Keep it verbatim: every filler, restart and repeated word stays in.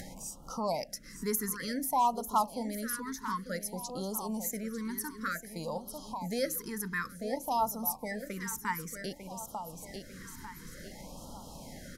Correct. This is inside the Pikeville Mini Storage Complex, which is in the city limits of Pikeville. This is about four thousand square feet of space. It,